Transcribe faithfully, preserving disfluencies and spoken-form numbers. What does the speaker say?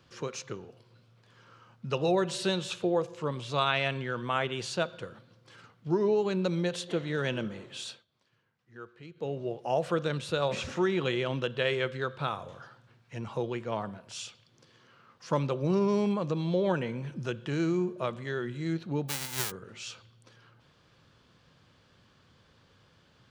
footstool. The Lord sends forth from Zion your mighty scepter. Rule in the midst of your enemies. Your people will offer themselves freely on the day of your power in holy garments. From the womb of the morning, the dew of your youth will be yours.